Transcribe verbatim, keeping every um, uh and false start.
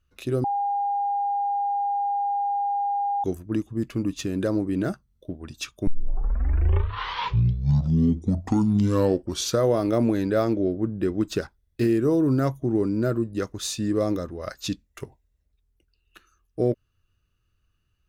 kilo buli ku bitundu kyenda mu bina ku buli kikumi. Okutonya ku ssaawa nga mwenda ng'obudde bukya era olunaku lwonna lujja kusiiba nga lwa kitto.